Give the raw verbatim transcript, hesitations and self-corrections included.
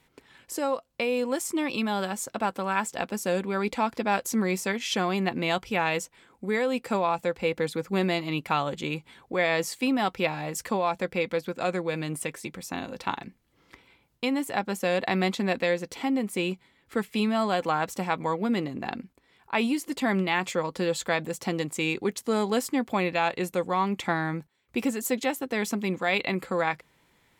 So a listener emailed us about the last episode where we talked about some research showing that male P Is rarely co-author papers with women in ecology, whereas female P Is co-author papers with other women sixty percent of the time. In this episode, I mentioned that there is a tendency for female-led labs to have more women in them. I used the term natural to describe this tendency, which the listener pointed out is the wrong term because it suggests that there is something right and correct